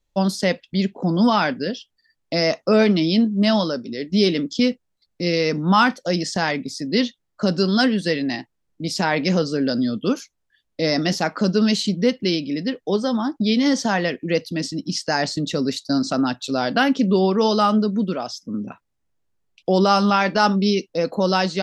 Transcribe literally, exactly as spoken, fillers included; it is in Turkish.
konsept, bir konu vardır. Ee, örneğin ne olabilir? Diyelim ki e, Mart ayı sergisidir. Kadınlar üzerine bir sergi hazırlanıyordur. Ee, mesela kadın ve şiddetle ilgilidir. O zaman yeni eserler üretmesini istersin çalıştığın sanatçılardan, ki doğru olan da budur aslında. Olanlardan bir e, kolaj